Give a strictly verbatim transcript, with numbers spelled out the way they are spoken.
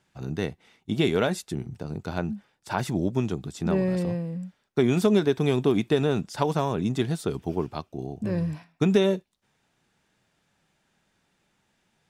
하는데 이게 열한 시쯤입니다. 그러니까 한 사십오 분 정도 지나고 네. 나서. 그러니까 윤석열 대통령도 이때는 사고 상황을 인지를 했어요. 보고를 받고. 네. 근데